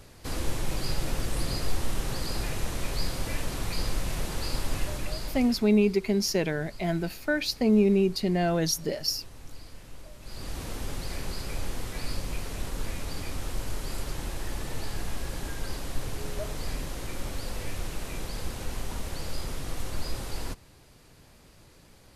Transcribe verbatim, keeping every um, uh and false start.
Things we need to consider, and the first thing you need to know is this.